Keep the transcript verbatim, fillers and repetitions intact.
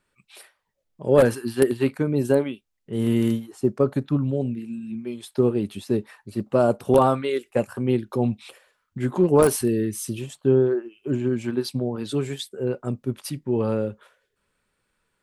Ouais, j'ai j'ai que mes amis. Et c'est pas que tout le monde il met une story, tu sais. J'ai pas trois mille, quatre mille comme. Du coup, ouais, c'est c'est juste. euh, je, je laisse mon réseau juste euh, un peu petit pour, euh,